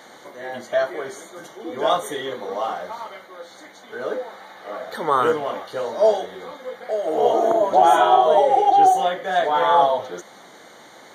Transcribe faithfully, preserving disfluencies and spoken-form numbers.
He's halfway. You want to see him alive. Really? Right. Come on. He doesn't want to kill him. Oh. Oh. Wow. Just like that, wow. Girl. Just